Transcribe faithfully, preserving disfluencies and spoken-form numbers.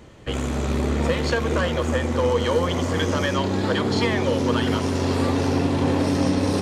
戦車部隊の戦闘を容易にするための火力支援を行います。